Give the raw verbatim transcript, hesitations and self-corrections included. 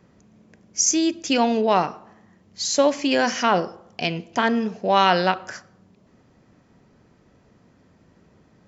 See Tiong Wah, Sophia Hull and Tan Hwa Luck